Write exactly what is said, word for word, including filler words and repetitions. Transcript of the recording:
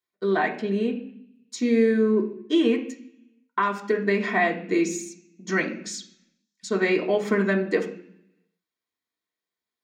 likely to eat after they had these drinks. So they offer them the